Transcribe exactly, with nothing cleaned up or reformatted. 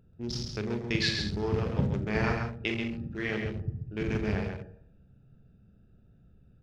the northeastern border of the Mare Imbrium lunar mare.